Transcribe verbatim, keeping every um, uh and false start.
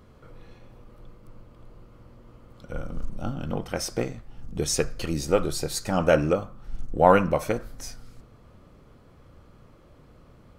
euh, hein, un autre aspect de cette crise-là, de ce scandale-là, Warren Buffett